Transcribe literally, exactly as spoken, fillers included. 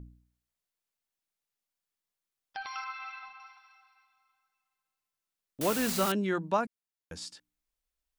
What is on your bucket list?